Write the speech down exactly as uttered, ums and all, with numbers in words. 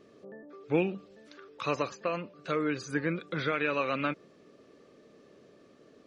Бұл Қазақстан тәуелсіздігін жариялағаннан